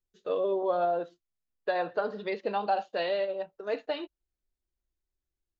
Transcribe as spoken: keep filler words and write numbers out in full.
pessoas, é, o tanto de vezes que não dá certo, mas tem